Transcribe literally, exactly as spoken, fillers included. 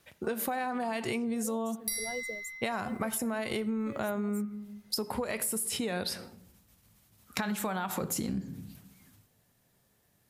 Vorher haben wir halt irgendwie so, ja, maximal eben ähm, so koexistiert. Kann ich voll nachvollziehen.